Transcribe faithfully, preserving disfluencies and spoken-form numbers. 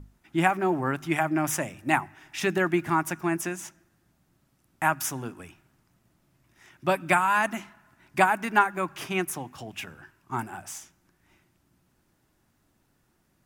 You have no worth. You have no say. Now, should there be consequences? Absolutely. But God, God did not go cancel culture on us.